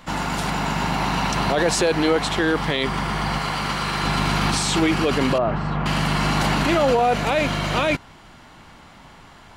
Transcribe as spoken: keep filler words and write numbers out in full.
Like I said, new exterior paint. Sweet looking bus. You know what? I I